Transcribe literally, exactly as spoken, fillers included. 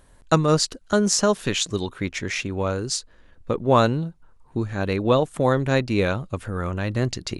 A most unselfish little creature she was, but one who had a well-formed idea of her own identity.